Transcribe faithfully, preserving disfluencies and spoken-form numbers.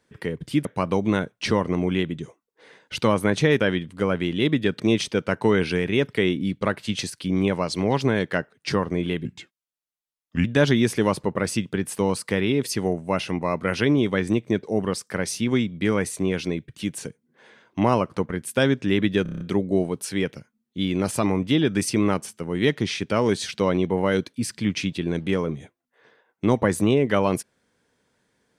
редкая птица, подобно черному лебедю. Что означает ставить в голове лебедя нечто такое же редкое и практически невозможное, как черный лебедь. Ведь даже если вас попросить представить, скорее всего в вашем воображении возникнет образ красивой белоснежной птицы. Мало кто представит лебедя другого цвета. И на самом деле до семнадцатого века считалось, что они бывают исключительно белыми. Но позднее голландцы